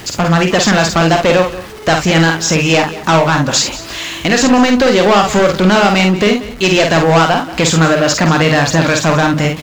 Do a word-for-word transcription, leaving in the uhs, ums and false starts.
palmaditas en la espalda, pero Taciana seguía ahogándose. En ese momento llegó afortunadamente Iria Taboada, que es una de las camareras del restaurante.